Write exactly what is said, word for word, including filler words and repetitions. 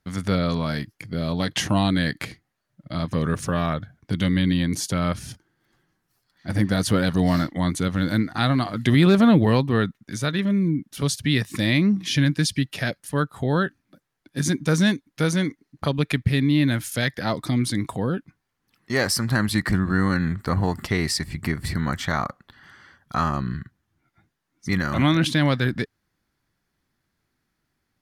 of the like the electronic uh, voter fraud, the Dominion stuff. I think that's what everyone wants evidence. And I don't know, do we live in a world where is that even supposed to be a thing? Shouldn't this be kept for court? Isn't doesn't doesn't public opinion affect outcomes in court? Yeah, sometimes you could ruin the whole case if you give too much out. Um, you know, I don't understand why they.